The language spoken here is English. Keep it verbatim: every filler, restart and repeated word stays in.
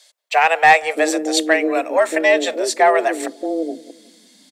John and Maggie visit the Springwood Orphanage and discover that... Fr